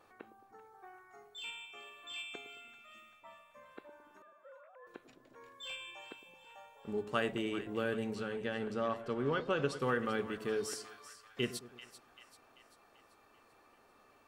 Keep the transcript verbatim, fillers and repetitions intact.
And we'll play the learning zone games after. We won't play the story mode because it's